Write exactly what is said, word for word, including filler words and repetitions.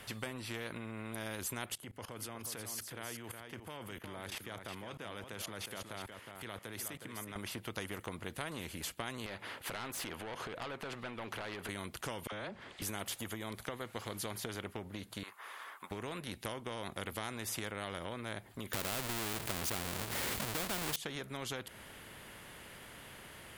będzie znaczki pochodzące z krajów typowych dla świata mody, ale też dla świata filatelistyki. Mam na myśli tutaj Wielką Brytanię, Hiszpanię, Francję, Włochy, ale też będą kraje wyjątkowe i znaczki wyjątkowe pochodzące z Republiki Burundi, Togo, Rwany, Sierra Leone, Nikaragui, Tanzanii. Dodam jeszcze jedną rzecz.